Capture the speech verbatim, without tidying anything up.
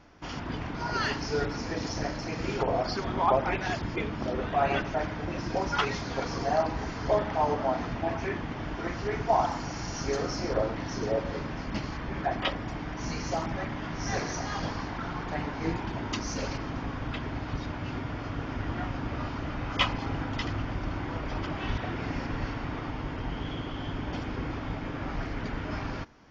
Observe suspicious activity or obstacle blocking, notify and track police or station personnel, or call one eight hundred, three three one, zero zero zero eight. Remember, see something, say something. Thank you, and be safe.